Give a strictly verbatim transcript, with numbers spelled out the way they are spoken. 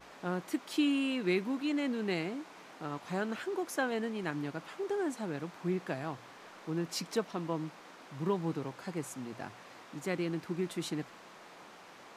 어, 특히 외국인의 눈에 어, 과연 한국 사회는 이 남녀가 평등한 사회로 보일까요? 오늘 직접 한번 물어보도록 하겠습니다. 이 자리에는 독일 출신의